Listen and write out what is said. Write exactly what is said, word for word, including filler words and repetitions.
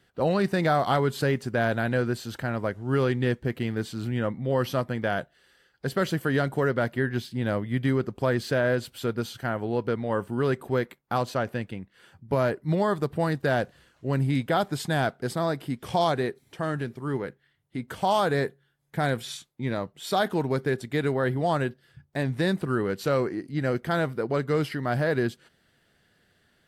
The only thing I, I would say to that, and I know this is kind of like really nitpicking, this is, you know, more something that, especially for a young quarterback, you're just, you know, you do what the play says. So this is kind of a little bit more of really quick outside thinking, but more of the point that when he got the snap, it's not like he caught it, turned and threw it. He caught it, kind of, you know, cycled with it to get it where he wanted and then threw it. So, you know, kind of what goes through my head is,